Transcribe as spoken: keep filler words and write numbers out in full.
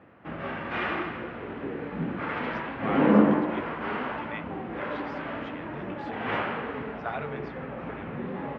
Zároveň